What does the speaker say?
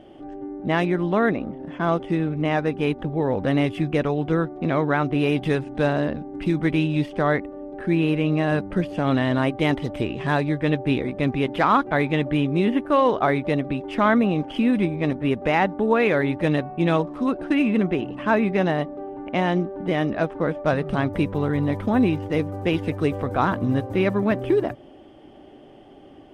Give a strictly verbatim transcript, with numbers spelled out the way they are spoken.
Now you're learning how to navigate the world. And as you get older, you know, around the age of uh, puberty, you start creating a persona, an identity, how you're going to be. Are you going to be a jock? Are you going to be musical? Are you going to be charming and cute? Are you going to be a bad boy? Are you going to, you know, who, who are you going to be? How are you going to? And then, of course, by the time people are in their twenties, they've basically forgotten that they ever went through that.